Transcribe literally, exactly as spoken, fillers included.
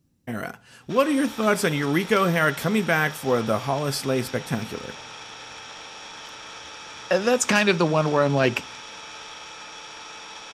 O'Hara. What are your thoughts on Eureka O'Hara coming back for the Hall of Slay Spectacular? And that's kind of the one where I'm like,